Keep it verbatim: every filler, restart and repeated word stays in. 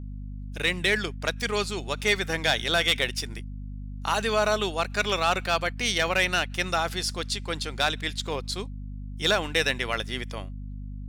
రెండేళ్లు ప్రతిరోజూ ఒకే విధంగా ఇలాగే గడిచింది. ఆదివారాలు వర్కర్లు రారు కాబట్టి ఎవరైనా కింద ఆఫీసుకొచ్చి కొంచెం గాలి పీల్చుకోవచ్చు. ఇలా ఉండేదండి వాళ్ల జీవితం.